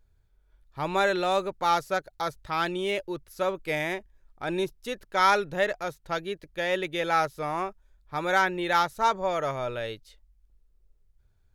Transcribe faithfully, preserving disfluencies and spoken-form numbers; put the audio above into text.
हमर लगपासक स्थानीय उत्सवकेँ अनिश्चित काल धरि स्थगित कयल गेलासँ हमरा निराशा भऽ रहल अछि।